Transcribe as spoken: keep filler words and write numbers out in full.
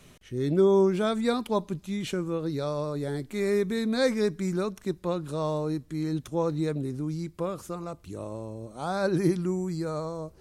Chez nous, j'avions trois petits chevriots, y a un qui est bien maigre et puis l'autre qui est pas gras, et puis le troisième, les ouillis part sans la pia. Alléluia.